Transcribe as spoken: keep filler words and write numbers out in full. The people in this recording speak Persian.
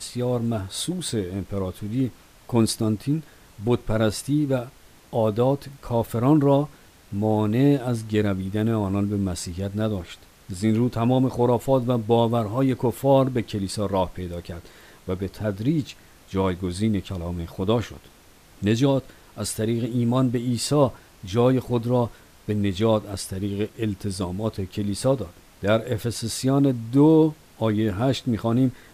بسیار محسوس امپراتوری کنستانتین بتپرستی و عادات کافران را مانع از گرویدن آنان به مسیحیت نداشت. زین رو تمام خرافات و باورهای کفار به کلیسا راه پیدا کرد و به تدریج جایگزین کلام خدا شد. نجات از طریق ایمان به عیسی جای خود را به نجات از طریق التزامات کلیسا داد. در افسسیان دو آیه هشت می‌خوانیم